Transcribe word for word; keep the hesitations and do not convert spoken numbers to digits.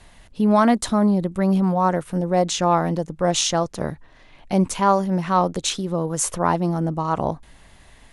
He wanted Tonya to bring him water from the red jar into the brush shelter and tell him how the Chivo was thriving on the bottle.